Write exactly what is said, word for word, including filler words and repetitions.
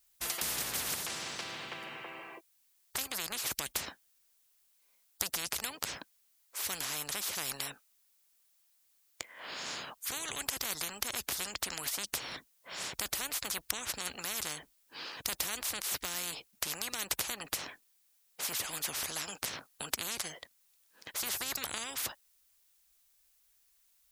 Ein wenig Spott. Begegnung von Heinrich Heine. Wohl unter der Linde erklingt die Musik, da tanzen die Burschen und Mädel, da tanzen zwei, die niemand kennt. Sie schauen so schlank und edel, sie schweben auf